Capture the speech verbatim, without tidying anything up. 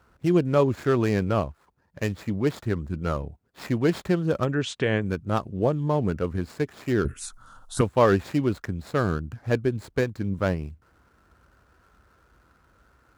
He would know surely enough, and she wished him to know. She wished him to understand that not one moment of his six years, so far as she was concerned, had been spent in vain.